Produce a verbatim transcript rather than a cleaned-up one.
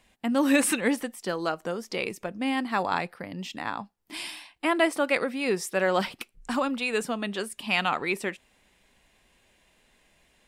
and the listeners that still love those days, but man, how I cringe now. And I still get reviews that are like, O M G, this woman just cannot research.